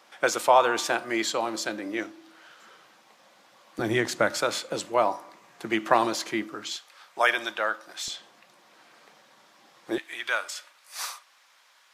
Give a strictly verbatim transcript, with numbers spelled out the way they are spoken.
As the Father has sent me, so I'm sending you. And he expects us as well to be promise keepers, light in the darkness. He does.